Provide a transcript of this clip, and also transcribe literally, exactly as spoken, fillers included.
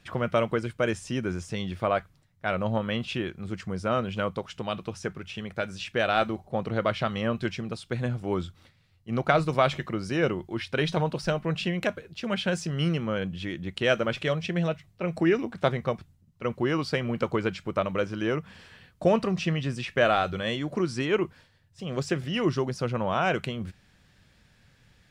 eles comentaram coisas parecidas, assim, de falar... Cara, normalmente, nos últimos anos, né, eu tô acostumado a torcer pro time que tá desesperado contra o rebaixamento e o time tá super nervoso. E no caso do Vasco e Cruzeiro, os três estavam torcendo pra um time que tinha uma chance mínima de, de queda, mas que é um time tranquilo, que tava em campo tranquilo, sem muita coisa a disputar no Brasileiro, contra um time desesperado, né? E o Cruzeiro, assim, você viu o jogo em São Januário, quem